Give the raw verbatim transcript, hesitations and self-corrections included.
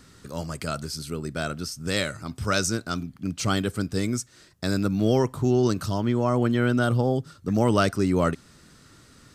oh my God, this is really bad. I'm just there. I'm present. I'm, I'm trying different things. And then the more cool and calm you are when you're in that hole, the more likely you are to